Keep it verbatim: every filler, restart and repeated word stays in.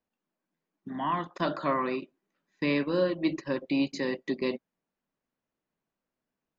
Martha Curry favored with her teacher to get